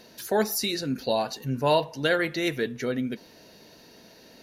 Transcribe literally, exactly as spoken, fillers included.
The fourth season plot involved Larry David joining the